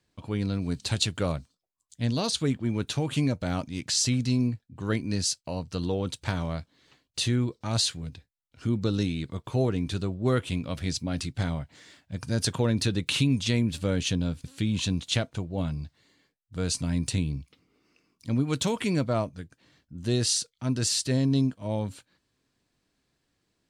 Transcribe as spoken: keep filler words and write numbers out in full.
Whelan with Touch of God. And last week we were talking about the exceeding greatness of the Lord's power to usward who believe according to the working of his mighty power. That's according to the King James Version of Ephesians chapter one, verse nineteen. And we were talking about the, this understanding of